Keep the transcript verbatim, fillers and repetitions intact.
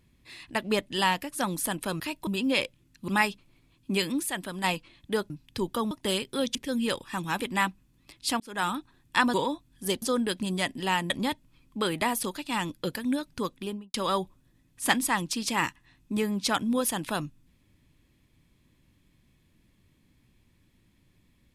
đặc biệt là các dòng sản phẩm khách của mỹ nghệ, gốm may. Những sản phẩm này được thủ công quốc tế ưa chuộng thương hiệu hàng hóa Việt Nam. Trong số đó, Amazon gỗ, dệt Zone được nhìn nhận là nợ nhất bởi đa số khách hàng ở các nước thuộc Liên minh châu Âu sẵn sàng chi trả nhưng chọn mua sản phẩm